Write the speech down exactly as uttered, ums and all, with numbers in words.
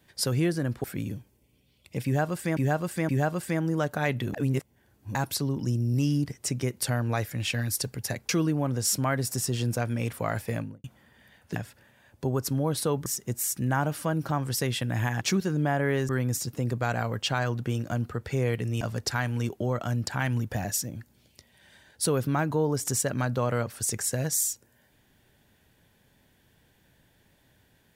So here's an important for you. If you have a family, you have a family, you have a family like I do. I mean, you absolutely need to get term life insurance to protect. Truly one of the smartest decisions I've made for our family. But what's more so, it's not a fun conversation to have. Truth of the matter is, is to think about our child being unprepared in the of a timely or untimely passing. So if my goal is to set my daughter up for success,